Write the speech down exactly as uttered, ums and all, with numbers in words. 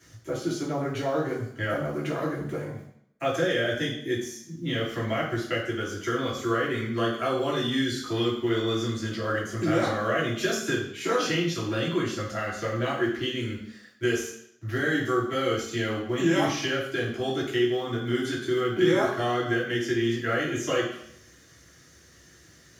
that's just another jargon, yeah. another jargon thing. I'll tell you, I think it's, you know, from my perspective as a journalist writing, like I want to use colloquialisms and jargon sometimes yeah. when I'm writing just to sure. change the language sometimes. So I'm not repeating this very verbose, you know, when yeah. you shift and pull the cable and it moves it to a bigger yeah. cog that makes it easy, right? It's like,